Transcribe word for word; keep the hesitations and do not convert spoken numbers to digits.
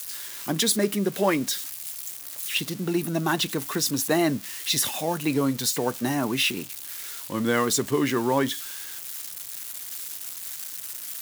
I'm just making the point. If she didn't believe in the magic of Christmas then, she's hardly going to start now, is she? I'm there, I suppose you're right.